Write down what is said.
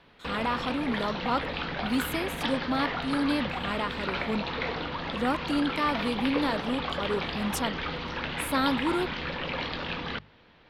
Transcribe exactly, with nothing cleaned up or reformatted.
भाँडाहरू लगभग विशेष रूपमा पिउने भाँडाहरू हुन् र तिनका विभिन्न रूपहरू हुन्छन्, साँघुरो